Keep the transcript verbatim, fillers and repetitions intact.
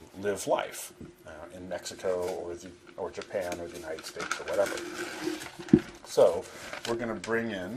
live life uh, in Mexico or the, or Japan or the United States or whatever. So we're going to bring in